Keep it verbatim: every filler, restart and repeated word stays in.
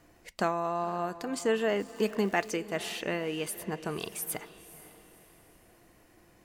to, to myślę, że jak najbardziej też jest na to miejsce.